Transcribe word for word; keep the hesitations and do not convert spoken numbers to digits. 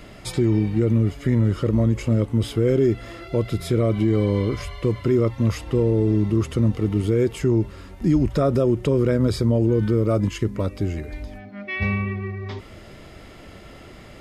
U jednoj finoj harmoničnoj atmosferi. Otac je radio što privatno, što u društvenom preduzeću i u tada, u to vreme se moglo od radničke plate živeti.